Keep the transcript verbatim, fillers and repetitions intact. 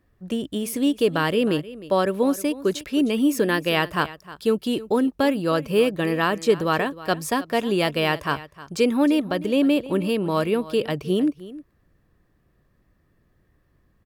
दी ईस्वी के बारे में पौरवों से कुछ भी नहीं सुना गया था, क्योंकि उन पर यौधेय गणराज्य द्वारा कब्जा कर लिया गया था, जिन्होंने बदले में उन्हें मौर्यों के अधीन